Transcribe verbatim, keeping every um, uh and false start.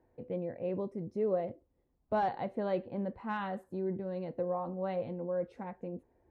then you're able to do it. But I feel like in the past you were doing it the wrong way and we're attracting